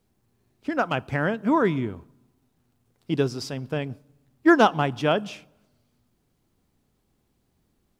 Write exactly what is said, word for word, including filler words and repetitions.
You're not my parent. Who are you? He does the same thing. You're not my judge.